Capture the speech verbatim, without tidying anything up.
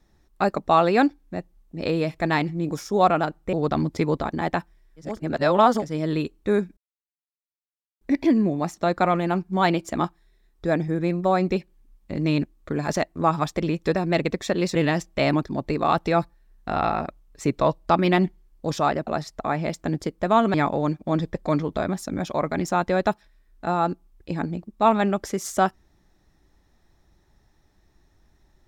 aika paljon. Me, me ei ehkä näin niin kuin suorana puhuta, mutta sivutaan näitä. Ja teolausu siihen liittyy muun muassa toi Karoliinan mainitsema työn hyvinvointi, niin kyllähän se vahvasti liittyy tähän merkityksellisyyteen, teemat, motivaatio, ää, sitouttaminen, osaajalaisista aiheista nyt sitten valmenja on, on sitten konsultoimassa myös organisaatioita ää, ihan niin kuin valmennuksissa.